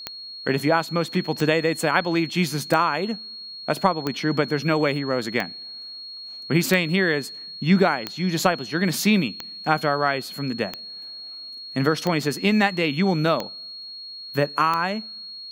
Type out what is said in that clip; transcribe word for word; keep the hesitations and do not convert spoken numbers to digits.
Right? If you ask most people today, they'd say, I believe Jesus died. That's probably true, but there's no way he rose again. What he's saying here is, you guys, you disciples, you're going to see me after I rise from the dead. In verse twenty, he says, in that day you will know that I